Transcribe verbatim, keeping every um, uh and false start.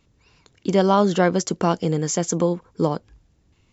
IT allows drivers to park in an accessible lot